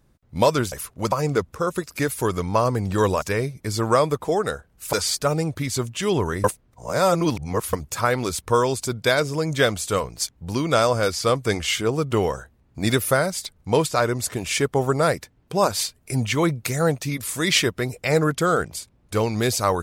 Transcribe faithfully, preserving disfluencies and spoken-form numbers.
Mother's Day, find the perfect gift for the mom in your life day is around the corner. For a stunning piece of jewelry from timeless pearls to dazzling gemstones, Blue Nile has something she'll adore. Need it fast? Most items can ship overnight. Plus, enjoy guaranteed free shipping and returns. Don't miss our